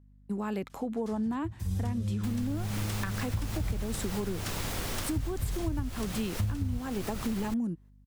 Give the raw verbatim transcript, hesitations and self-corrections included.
वालेटखौ बरनना रां दिहुननो आखाइखौ पकेटाव सोहरो। जोबोद सोमोनांथावदि आंनि वालेटआ गैलामोन।